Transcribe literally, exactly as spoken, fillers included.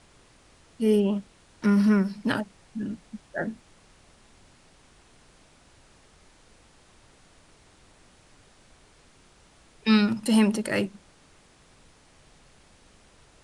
اوكي. اها، لا. امم فهمتك، اي.